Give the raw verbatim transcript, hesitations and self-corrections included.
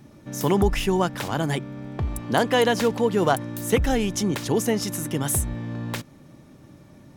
その目標は変わらない。南海ラジオ工業は世界一に挑戦し続けます。